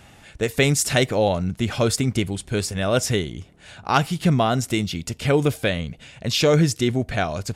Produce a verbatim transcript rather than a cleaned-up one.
Their fiends take on the hosting devil's personality. Archie commands Denji to kill the fiend and show his devil power to